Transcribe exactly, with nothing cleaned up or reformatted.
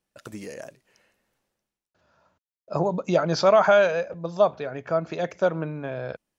نقديه يعني. هو يعني صراحه بالضبط يعني كان في اكثر من